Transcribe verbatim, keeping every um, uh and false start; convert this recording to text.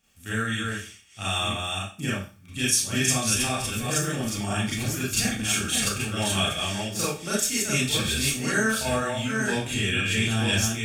very, uh, you know, gets gets on the top of everyone's mind because the temperatures start to warm up. So let's get into this. Where are you located, J nine S?